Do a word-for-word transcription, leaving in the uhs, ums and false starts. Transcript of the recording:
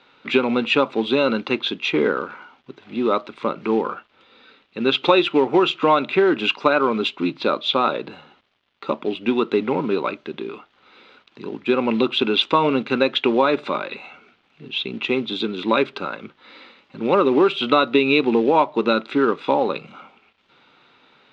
The gentleman shuffles in and takes a chair with a view out the front door. In this place where horse-drawn carriages clatter on the streets outside, couples do what they normally like to do. The old gentleman looks at his phone and connects to Wi-Fi. He has seen changes in his lifetime, and one of the worst is not being able to walk without fear of falling.